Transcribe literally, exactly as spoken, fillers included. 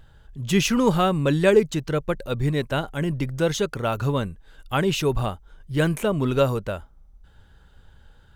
जिष्णू हा मल्याळी चित्रपट अभिनेता आणि दिग्दर्शक राघवन आणि शोभा यांचा मुलगा होता.